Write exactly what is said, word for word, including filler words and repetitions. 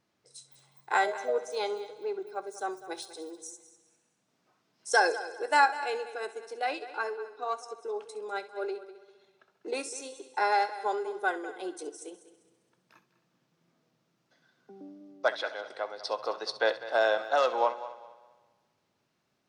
And towards the end, we will cover some questions. So, without any further delay, I will pass the floor to my colleague, Lucy, uh, from the Environment Agency. Thanks, Jenny. I think I'm going to talk over this bit. Um, hello, everyone.